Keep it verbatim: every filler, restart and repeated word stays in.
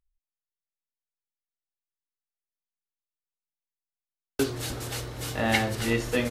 And these things